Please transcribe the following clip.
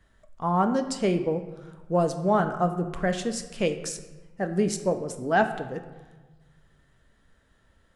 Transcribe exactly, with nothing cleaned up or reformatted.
On the table was one of the precious cakes, at least what was left of it.